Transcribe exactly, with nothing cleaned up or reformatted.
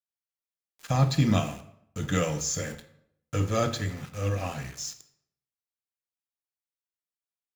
Fatima, the girl said, averting her eyes.